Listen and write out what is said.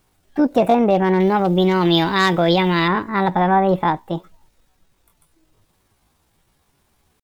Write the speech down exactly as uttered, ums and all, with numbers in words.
Tutti attendevano il nuovo binomio Ago-Yamaha alla prova dei fatti.